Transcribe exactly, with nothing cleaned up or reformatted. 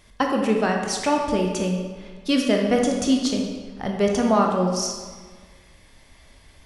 I could revive the straw plating, give them better teaching and better models.